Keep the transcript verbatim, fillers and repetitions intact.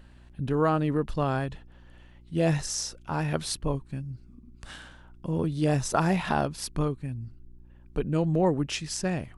And Dorani replied, "Yes, I have spoken. Oh, yes, I have spoken." But no more would she say.